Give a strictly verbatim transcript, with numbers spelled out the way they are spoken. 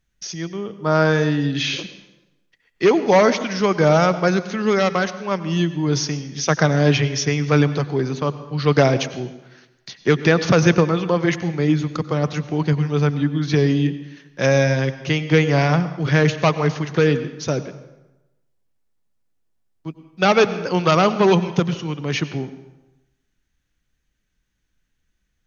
Ensino, mas eu gosto de jogar, mas eu prefiro jogar mais com um amigo, assim, de sacanagem, sem valer muita coisa, só por jogar, tipo. Eu tento fazer pelo menos uma vez por mês o campeonato de poker com os meus amigos e aí é, quem ganhar, o resto paga um iFood pra ele, sabe? Nada, não dá um valor muito absurdo, mas tipo,